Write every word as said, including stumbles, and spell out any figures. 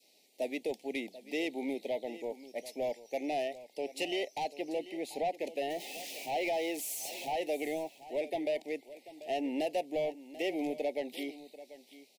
तभी तो पूरी देवभूमि उत्तराखंड को एक्सप्लोर करना है। तो चलिए आज के ब्लॉग की भी शुरुआत करते हैं। हाय गाइस, हाय दगड़ियों, welcome back with another blog देवभूमि उत्तराखंड की।